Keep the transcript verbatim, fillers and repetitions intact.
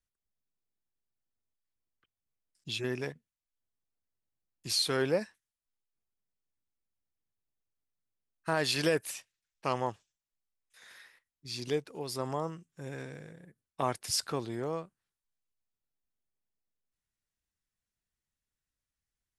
J ile söyle. Ha, jilet. Tamam. Jilet o zaman eee artist kalıyor.